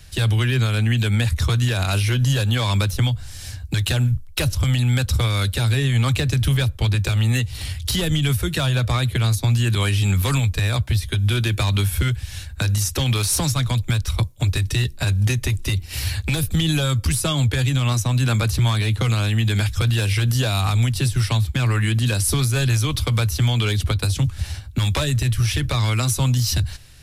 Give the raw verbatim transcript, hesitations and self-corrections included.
qui a brûlé dans la nuit de mercredi à jeudi à Niort, un bâtiment de quatre mille mètres carrés. Une enquête est ouverte pour déterminer qui a mis le feu, car il apparaît que l'incendie est d'origine volontaire, puisque deux départs de feu distants de cent cinquante mètres ont été détectés. neuf mille poussins ont péri dans l'incendie d'un bâtiment agricole dans la nuit de mercredi à jeudi à Moutier-sous-Chantemerle, au lieu-dit la Sauzet. Les autres bâtiments de l'exploitation n'ont pas été touchés par l'incendie.